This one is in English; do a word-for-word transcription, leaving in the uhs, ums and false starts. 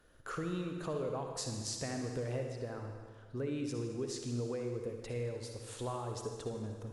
Cream-coloured oxen stand with their heads down, lazily whisking away with their tails the flies that torment them.